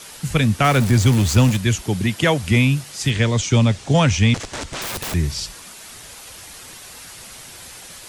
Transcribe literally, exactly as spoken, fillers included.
enfrentar a desilusão de descobrir que alguém se relaciona com a gente desse.